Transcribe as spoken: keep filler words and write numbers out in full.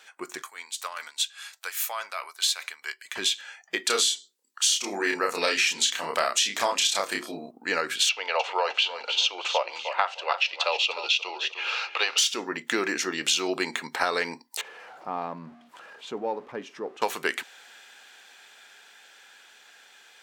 with the Queen's diamonds. They find that with the second bit, because it does story and revelations come about. So you can't just have people, you know, swinging off ropes and, and sword fighting. You have to actually tell some of the story. But it was still really good. It was really absorbing, compelling. Um, so while the pace dropped off a bit,